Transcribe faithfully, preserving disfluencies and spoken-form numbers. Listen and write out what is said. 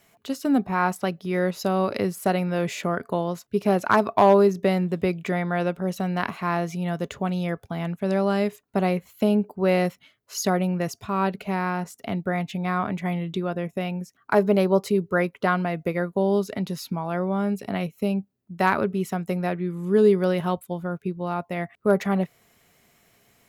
just in the past like year or so is setting those short goals because I've always been the big dreamer, the person that has, you know, the twenty year plan for their life. But I think with starting this podcast and branching out and trying to do other things, I've been able to break down my bigger goals into smaller ones. And I think that would be something that would be really, really helpful for people out there who are trying to